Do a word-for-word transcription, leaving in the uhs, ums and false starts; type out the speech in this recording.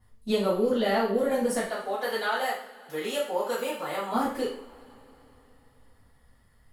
எங்க ஊர்ல ஊரடங்கு சட்டம் போட்டதுனால வெளிய போகவே பயமா இருக்கு.